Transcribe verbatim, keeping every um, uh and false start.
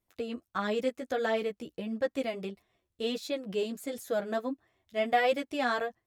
team ആയിരത്തിതൊള്ളായിരത്തിഎൺപത്തിരണ്ടിൽ Asian ഗെയിംസിൽ സ്വർണവും രണ്ടായിരത്തിആറ്